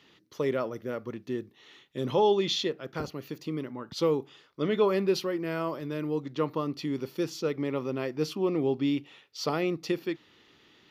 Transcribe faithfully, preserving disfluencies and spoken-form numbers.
played out like that, but it did. And holy shit, I passed my fifteen minute mark. So let me go end this right now, and then we'll jump on to the fifth segment of the night. This one will be scientific